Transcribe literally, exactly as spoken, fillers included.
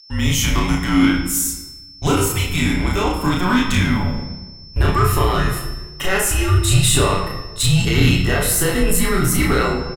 Information on the goods. Let us begin without further ado. Number five, Casio G-Shock G A seven hundred.